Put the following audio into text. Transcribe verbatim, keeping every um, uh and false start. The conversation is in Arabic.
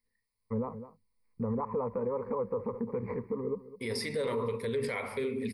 لا، ده من احلى تقريبا خمس افلام في التاريخ الفيلم ده. يا سيدي انا ما بتكلمش على الفيلم،